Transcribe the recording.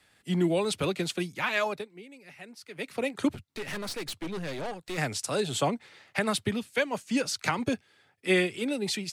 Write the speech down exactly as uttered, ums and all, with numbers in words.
i New Orleans Pelicans, fordi jeg er jo af den mening, at han skal væk fra den klub. Det, han har slet ikke spillet her i år. Det er hans tredje sæson. Han har spillet femogfirs kampe øh, indledningsvis.